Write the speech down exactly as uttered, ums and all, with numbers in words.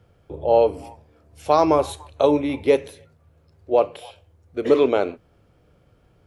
of farmers only get what the middleman